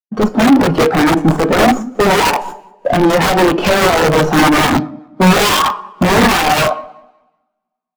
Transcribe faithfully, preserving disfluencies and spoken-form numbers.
at this point with your parents and siblings? Yes. And you're having to carry all of this on your own? Yeah. Now,